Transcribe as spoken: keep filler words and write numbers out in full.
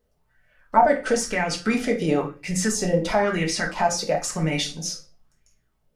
Robert Christgau's brief review consisted entirely of sarcastic exclamations.